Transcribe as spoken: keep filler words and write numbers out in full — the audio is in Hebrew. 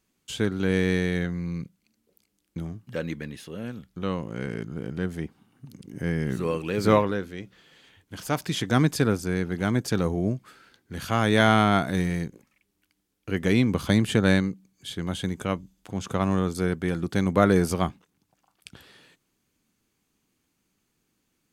של... נו. דני בן ישראל? לא, לוי. זוהר לוי. זוהר לוי. נחשפתי שגם אצל הזה וגם אצל ההוא, לך היה רגעים בחיים שלהם, שמה שנקרא, כמו שקראנו לזה בילדותנו, בא לעזרה.